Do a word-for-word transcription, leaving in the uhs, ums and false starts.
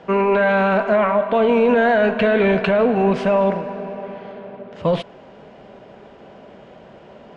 إنا أعطيناك الكوثر